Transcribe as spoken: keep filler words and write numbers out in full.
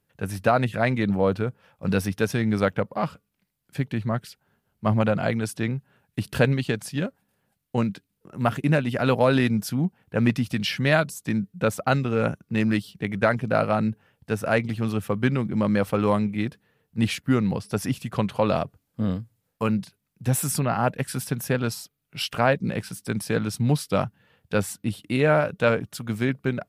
dass ich da nicht reingehen wollte und dass ich deswegen gesagt habe, ach, fick dich, Max, mach mal dein eigenes Ding. Ich trenne mich jetzt hier und mache innerlich alle Rollläden zu, damit ich den Schmerz, den das andere, nämlich der Gedanke daran, dass eigentlich unsere Verbindung immer mehr verloren geht, nicht spüren muss, dass ich die Kontrolle habe. Mhm. Und das ist so eine Art existenzielles Streiten, existenzielles Muster, dass ich eher dazu gewillt bin,